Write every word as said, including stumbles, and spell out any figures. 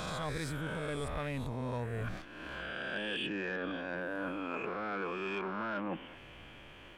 Siamo presi tutto un bello spavento proprio. Eh sì, è un rumano.